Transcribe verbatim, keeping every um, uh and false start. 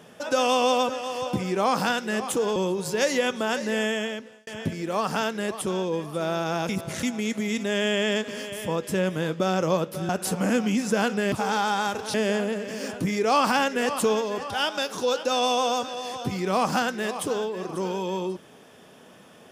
پیراهن تو زی منه، پیراهن تو وقتی میبینه فاطمه برات لطمه میزنه پرچه. پیراهن تو کم خدا، پیراهن تو رو